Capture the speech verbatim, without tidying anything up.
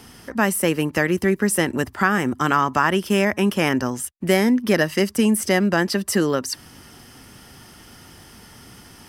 by saving thirty-three percent with Prime on all body care and candles. Then get a fifteen stem bunch of tulips